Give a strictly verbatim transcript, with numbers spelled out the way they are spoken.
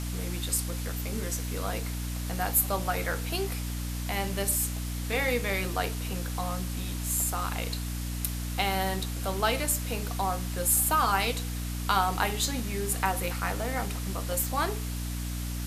maybe just with your fingers if you like. And that's the lighter pink, and this very, very light pink on the side. And the lightest pink on the side, um, I usually use as a highlighter. I'm talking about this one.